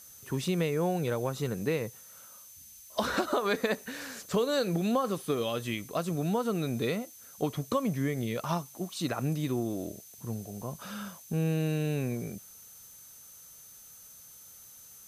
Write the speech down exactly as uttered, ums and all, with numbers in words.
조심해용이라고 하시는데 왜 저는 못 맞았어요. 아직 아직 못 맞았는데 어 독감이 유행이에요. 아 혹시 람디도 그런 건가? 음